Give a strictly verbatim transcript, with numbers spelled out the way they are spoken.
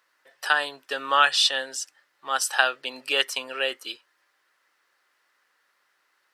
Time the Martians must have been getting ready.